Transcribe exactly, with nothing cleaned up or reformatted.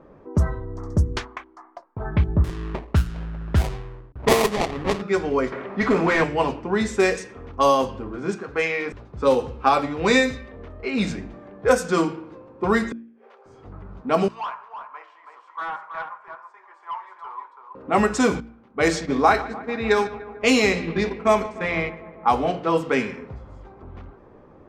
Another giveaway, you can win one of three sets of the resistant bands. So how do you win? Easy. Just do three things. Number one, make sure you subscribe to Captain Secrecy on YouTube. Number two, make sure you like this video and you leave a comment saying, I want those bands.